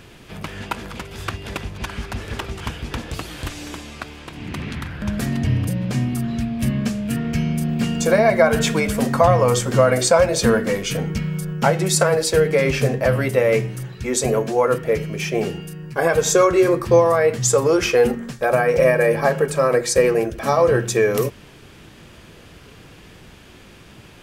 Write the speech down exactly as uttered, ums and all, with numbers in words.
Today I got a tweet from Carlos regarding sinus irrigation. I do sinus irrigation every day using a water pick machine. I have a sodium chloride solution that I add a hypertonic saline powder to.